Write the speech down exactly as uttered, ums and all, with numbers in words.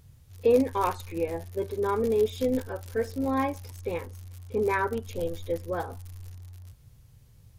In Austria, the denomination of personalized stamps can now be changed as well.